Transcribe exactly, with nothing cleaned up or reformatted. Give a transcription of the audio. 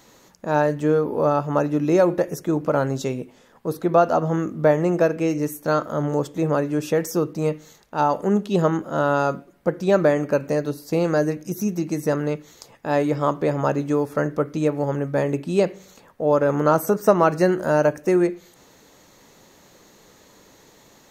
जो हमारी जो लेआउट है इसके ऊपर आनी चाहिए। उसके बाद अब हम बैंडिंग करके, जिस तरह मोस्टली हमारी जो शेड्स होती हैं आ, उनकी हम पट्टियां बैंड करते हैं, तो सेम एज इट इसी तरीके से हमने यहाँ पे हमारी जो फ्रंट पट्टी है वो हमने बैंड की है और मुनासिब सा मार्जिन रखते हुए